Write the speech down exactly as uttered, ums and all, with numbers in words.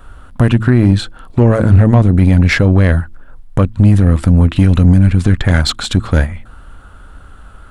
By degrees, Laura and her mother began to show wear, but neither of them would yield a minute of their tasks to Clay.